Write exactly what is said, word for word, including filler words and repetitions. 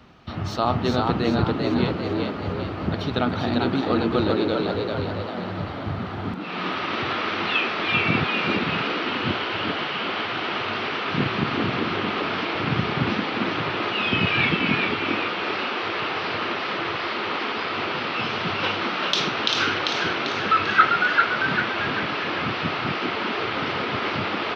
साफ जगह पे देंगे तो देंगे अच्छी तरह खाएंगे भी और इनको लगेगा लगेगा लगेगा